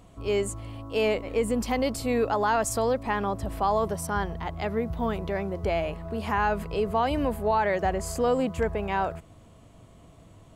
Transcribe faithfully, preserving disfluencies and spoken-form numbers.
is it is intended to allow a solar panel to follow the sun at every point during the day. We have a volume of water that is slowly dripping out.